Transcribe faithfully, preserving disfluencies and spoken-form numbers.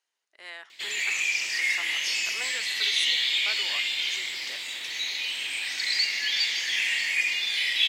Eh, men just för att slippa då ljudet.